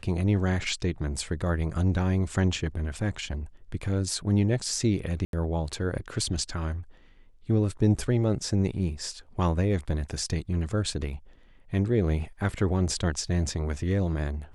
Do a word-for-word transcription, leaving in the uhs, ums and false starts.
making any rash statements regarding undying friendship and affection, because when you next see Eddie or Walter at Christmas time, you will have been three months in the East, while they have been at the State University, and really, after one starts dancing with Yale men,